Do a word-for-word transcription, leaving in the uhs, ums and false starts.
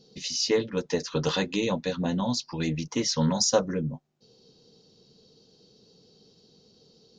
artificiel doit être dragué en permanence pour éviter son ensablement.